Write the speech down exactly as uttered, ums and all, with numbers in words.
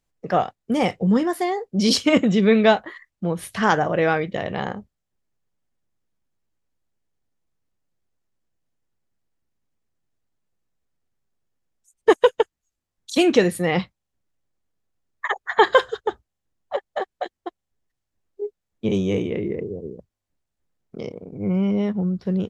なんかね、思いません自、自分がもうスターだ、俺は、みたいな。謙虚ですね。いやいやいやいやいやいや。ねえ、本当に。